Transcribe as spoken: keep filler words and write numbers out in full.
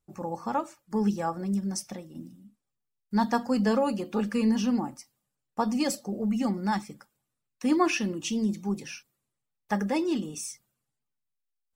Прохоров был явно не в настроении. «На такой дороге только и нажимать. Подвеску убьем нафиг. Ты машину чинить будешь? Тогда не лезь».